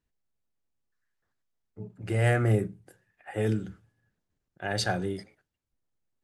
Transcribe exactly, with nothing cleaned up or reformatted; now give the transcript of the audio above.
جامد. حلو. عاش عليك.